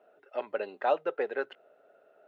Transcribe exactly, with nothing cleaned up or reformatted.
amb brancal de pedra